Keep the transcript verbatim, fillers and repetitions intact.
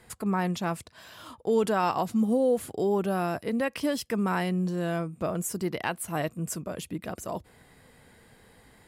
Gemeinschaft oder auf dem Hof oder in der Kirchgemeinde. Bei uns zu D D R-Zeiten zum Beispiel gab es auch